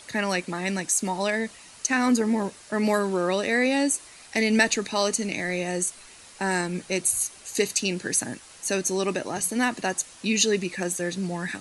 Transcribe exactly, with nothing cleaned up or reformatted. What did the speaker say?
kind of like mine, like smaller towns or more or more rural areas. And in metropolitan areas, um, it's fifteen percent. So it's a little bit less than that, but that's usually because there's more